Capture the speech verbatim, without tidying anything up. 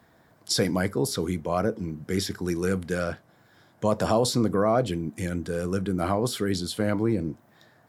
Saint Michael's, so he bought it and basically lived, uh, bought the house and the garage and, and uh, lived in the house, raised his family, and